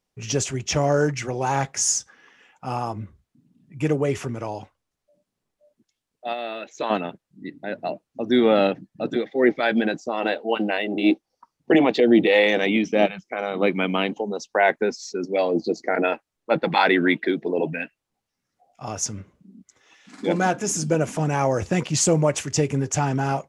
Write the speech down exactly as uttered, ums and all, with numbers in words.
just recharge, relax, um, get away from it all? Uh, sauna. I, I'll, I'll do a, I'll do a forty-five minute sauna at one ninety pretty much every day. And I use that as kind of like my mindfulness practice, as well as just kind of let the body recoup a little bit. Awesome. Well, Matt, this has been a fun hour. Thank you so much for taking the time out.